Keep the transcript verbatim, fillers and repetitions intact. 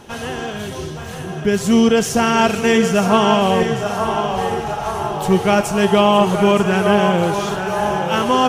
به زور سر نیزه ها تو قتلگاه بردنش، اما